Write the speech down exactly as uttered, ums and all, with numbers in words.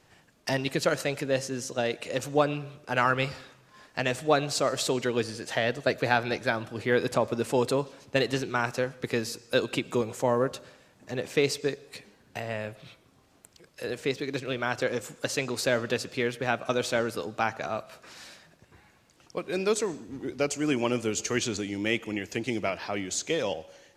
And you can sort of think of this as like if one, an army, and if one sort of soldier loses its head, like we have an example here at the top of the photo, then it doesn't matter because it'll keep going forward. And at Facebook, uh, at Facebook, it doesn't really matter if a single server disappears. We have other servers that will back it up. Well, and those are, that's really one of those choices that you make when you're thinking about how you scale,